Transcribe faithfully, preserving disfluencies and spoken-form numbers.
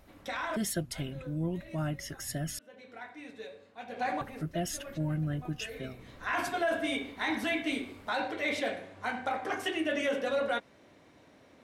This obtained worldwide success for Best Foreign Language Film. As well as the anxiety, palpitation, and perplexity that he has developed.